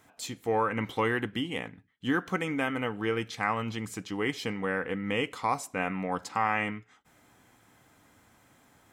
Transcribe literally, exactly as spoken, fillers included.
to, for an employer to be in. You're putting them in a really challenging situation where it may cost them more time,